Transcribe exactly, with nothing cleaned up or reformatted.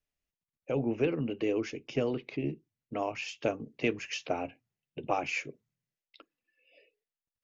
É o governo de Deus aquele que nós estamos, temos que estar debaixo.